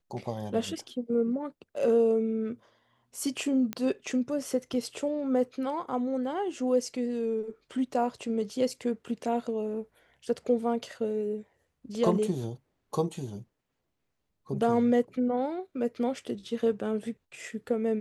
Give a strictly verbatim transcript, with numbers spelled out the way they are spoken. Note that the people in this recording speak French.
comparé à La chose l'avenir? qui me manque, euh, si tu me, de- tu me poses cette question maintenant, à mon âge, ou est-ce que euh, plus tard, tu me dis, est-ce que plus tard, euh, je dois te convaincre euh, d'y Comme tu aller? veux, comme tu veux, comme tu Ben veux. maintenant, maintenant, je te dirais, ben vu que je suis quand même